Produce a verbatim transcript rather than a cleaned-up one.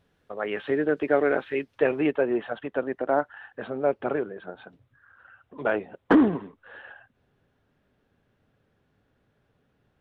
Bai, seietatik aurrera, sei terdietatik, zazpi terdietara, esan da, terrible izan zen. Bai.